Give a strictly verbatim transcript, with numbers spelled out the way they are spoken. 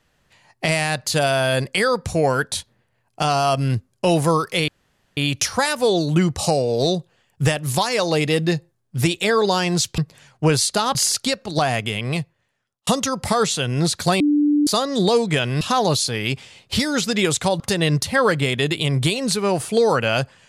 at uh, an airport um, over a, a travel loophole that violated the airline's was stopped skip lagging. Hunter Parsons claimed son Logan policy. Here's the deal. It's called and interrogated in Gainesville, Florida,